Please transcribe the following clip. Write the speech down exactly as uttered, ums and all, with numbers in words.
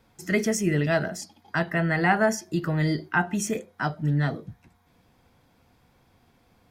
Estrechas y delgadas, acanaladas y con el ápice acuminado.